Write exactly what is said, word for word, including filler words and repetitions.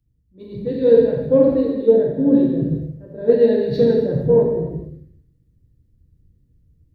Ministerio de Transporte y Obras Públicas, a través de la Dirección de Transporte.